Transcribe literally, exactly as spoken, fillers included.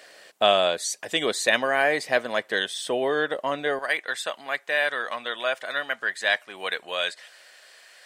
uh, I think it was samurais having like their sword on their right or something like that, or on their left. I don't remember exactly what it was.